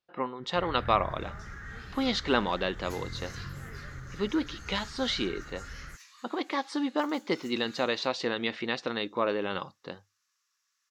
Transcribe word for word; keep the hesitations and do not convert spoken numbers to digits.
pronunciare una parola. Poi esclamò ad alta voce: "E voi due chi cazzo siete? Ma come cazzo vi permettete di lanciare sassi alla mia finestra nel cuore della notte?"